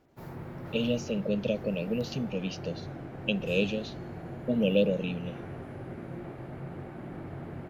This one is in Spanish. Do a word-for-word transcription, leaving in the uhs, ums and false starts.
Ella se encuentra con algunos imprevistos, entre ellos, un olor horrible.